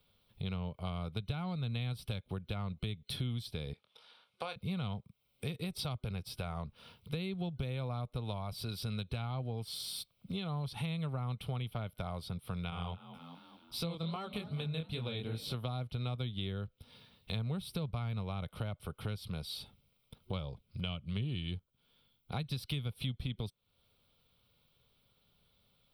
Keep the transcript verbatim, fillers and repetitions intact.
You know, uh, the Dow and the NASDAQ were down big Tuesday. But, you know, it, it's up and it's down. They will bail out the losses, and the Dow will, you know, hang around twenty-five thousand for now. So the market manipulators survived another year, and we're still buying a lot of crap for Christmas. Well, not me. I just give a few people